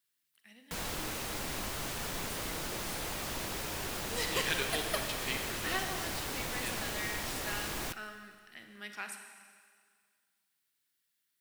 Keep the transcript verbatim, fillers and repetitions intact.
I didn't know. You had a whole bunch of papers. I had a whole bunch of papers yeah. and other stuff um, in my class.